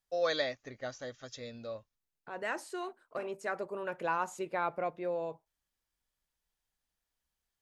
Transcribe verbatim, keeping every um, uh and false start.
o elettrica stai facendo? Adesso ho iniziato con una classica proprio